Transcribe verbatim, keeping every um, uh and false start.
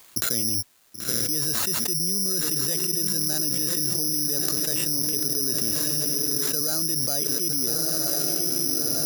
training. He has assisted numerous executives and managers in honing their professional capabilities, surrounded by idiots